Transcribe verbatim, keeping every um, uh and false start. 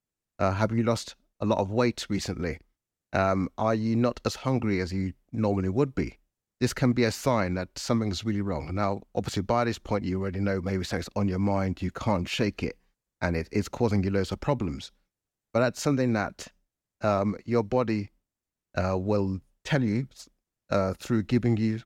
Uh, have you lost a lot of weight recently? Um, are you not as hungry as you normally would be? This can be a sign that something's really wrong. Now, obviously, by this point, you already know maybe something's on your mind, you can't shake it, and it is causing you loads of problems. But that's something that um, your body uh, will tell you uh, through giving you